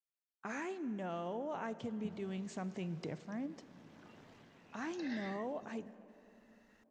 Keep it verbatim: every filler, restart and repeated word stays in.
I know I can be doing something different. I know I